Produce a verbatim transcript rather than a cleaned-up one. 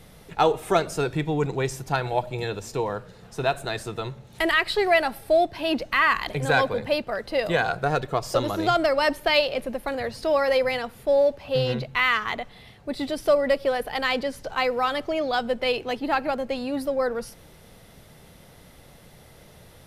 out front so that people wouldn't waste the time walking into the store. So that's nice of them. And actually ran a full page ad exactly. in a local paper too. Yeah, that had to cost so some money. So this is on their website, it's at the front of their store. They ran a full page mm-hmm. ad, which is just so ridiculous. And I just ironically love that they, like you talked about, that they use the word res